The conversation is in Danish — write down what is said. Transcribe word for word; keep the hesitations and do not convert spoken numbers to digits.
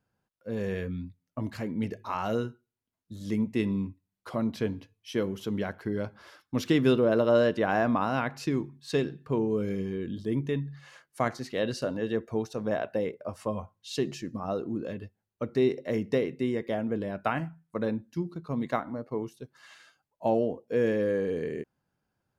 øh, omkring mit eget LinkedIn content show, som jeg kører. Måske ved du allerede, at jeg er meget aktiv selv på øh, LinkedIn. Faktisk er det sådan, at jeg poster hver dag og får sindssygt meget ud af det. Og det er i dag det, jeg gerne vil lære dig, hvordan du kan komme i gang med at poste. Og øh,